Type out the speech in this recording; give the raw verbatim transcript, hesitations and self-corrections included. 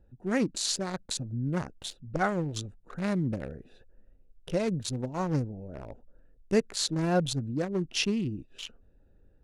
great sacks of nuts, barrels of cranberries, kegs of olive oil, thick slabs of yellow cheese.